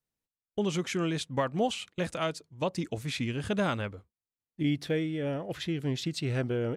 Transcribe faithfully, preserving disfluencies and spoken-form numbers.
Onderzoeksjournalist Bart Mos legt uit wat die officieren gedaan hebben. Die twee uh, officieren van justitie hebben